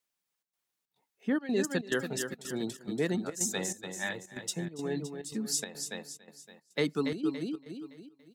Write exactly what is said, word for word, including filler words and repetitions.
Herein is the difference between committing a sin and continuing to sin. A believer